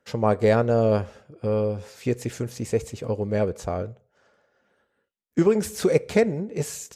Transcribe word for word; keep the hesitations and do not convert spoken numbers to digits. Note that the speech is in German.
schon mal gerne äh, vierzig, fünfzig, sechzig Euro mehr bezahlen. Übrigens zu erkennen ist